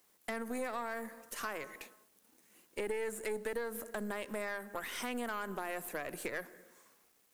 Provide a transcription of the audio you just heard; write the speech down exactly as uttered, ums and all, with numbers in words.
And we are tired. It is a bit of a nightmare. We're hanging on by a thread here.